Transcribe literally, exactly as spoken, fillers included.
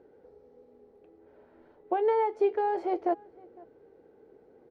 Pues nada, chicos, esto